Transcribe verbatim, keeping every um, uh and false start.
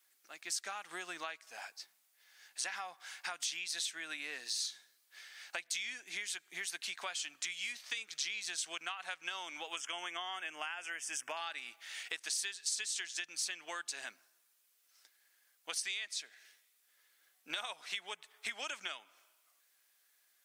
Like, is God really like that? Is that how, how Jesus really is? Like, do you, here's, a, here's the key question. Do you think Jesus would not have known what was going on in Lazarus' body if the sisters didn't send word to him? What's the answer? No, he would, he would have known.